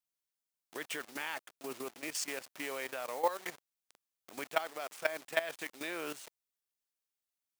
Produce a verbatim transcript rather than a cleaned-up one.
Richard Mack was with me, C S P O A dot org, and we talked about fantastic news